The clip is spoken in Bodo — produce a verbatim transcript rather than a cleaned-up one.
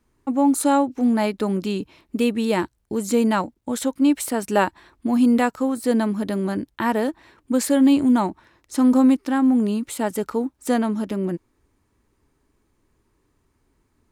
बंसआव बुंनाय दं दि देवीआ उज्जैनाव अश'कनि फिसाज्ला महिन्दाखौ जोनोम होदोंमोन आरो बोसोरनै उनाव संघमित्रा मुंनि फिसाजोखौ जोनोम होदोंमोन।